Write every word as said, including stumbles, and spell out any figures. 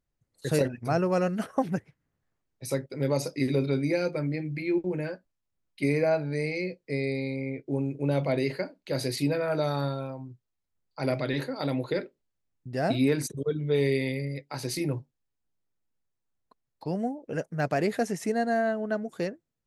Soy re Exacto, malo para los nombres. exacto, me pasa. Y el otro día también vi una que era de eh, un- una pareja que asesinan a la, a la pareja, a la mujer, ¿Ya? y él se vuelve asesino. ¿Cómo? Una una pareja asesinan a una mujer.